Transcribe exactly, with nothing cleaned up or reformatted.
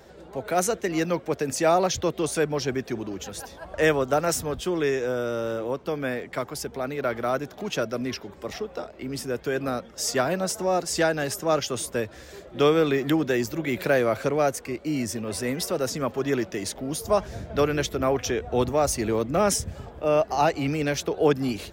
pokazatelj jednog potencijala što to sve može biti u budućnosti. Evo, danas smo čuli e, o tome kako se planira graditi kuća drniškog pršuta i mislim da je to jedna sjajna stvar. Sjajna je stvar što ste doveli ljude iz drugih krajeva Hrvatske i iz inozemstva, da s njima podijelite iskustva, da oni nešto nauče od vas ili od nas, a i mi nešto od njih.